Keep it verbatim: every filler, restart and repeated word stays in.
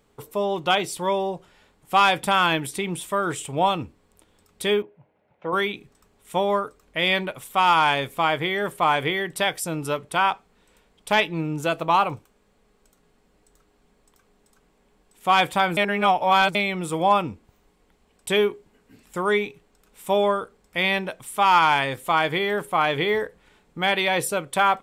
full dice roll five times. Teams first. One, two, three, four, and five. Five here, five here. Texans up top. Titans at the bottom. Five times Henry Nault teams. One, two, three, four, and five. Five here, five here. Matty Ice up top.